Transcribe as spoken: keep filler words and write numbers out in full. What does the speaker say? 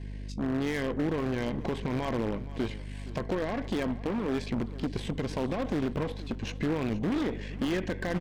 не уровня Космо Марвела. То есть в такой арке я бы понял, если бы какие-то суперсолдаты или просто типа шпионы были, и это как